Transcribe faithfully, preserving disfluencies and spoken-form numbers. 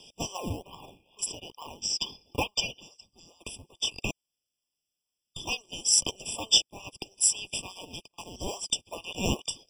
Hello, all. So I start wanted the word for which you have kindness and the friendship I have conceived for him, I love to point it out.